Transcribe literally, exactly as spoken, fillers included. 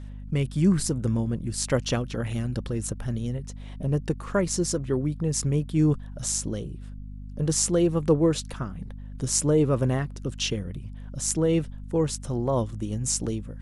Make use of the moment you stretch out your hand to place a penny in it, and at the crisis of your weakness make you a slave, and a slave of the worst kind, the slave of an act of charity, a slave forced to love the enslaver.